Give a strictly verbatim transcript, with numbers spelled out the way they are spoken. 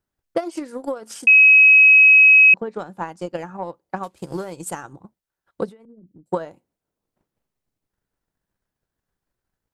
但是如果是你会转发这个，然后然后评论一下吗？我觉得你也不会。